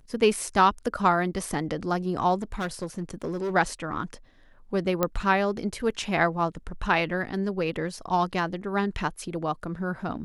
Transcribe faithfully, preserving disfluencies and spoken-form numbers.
So they stopped the car and descended, lugging all the parcels into the little restaurant, where they were piled into a chair while the proprietor and the waiters all gathered around Patsy to welcome her home.